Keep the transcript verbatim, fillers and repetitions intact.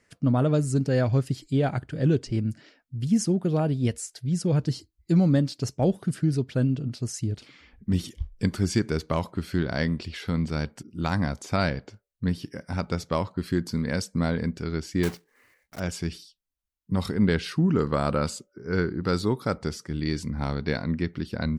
Normalerweise sind da ja häufig eher aktuelle Themen. Wieso gerade jetzt? Wieso hat dich im Moment das Bauchgefühl so brennend interessiert? Mich interessiert das Bauchgefühl eigentlich schon seit langer Zeit. Mich hat das Bauchgefühl zum ersten Mal interessiert, als ich noch in der Schule war, das äh, über Sokrates gelesen habe, der angeblich einen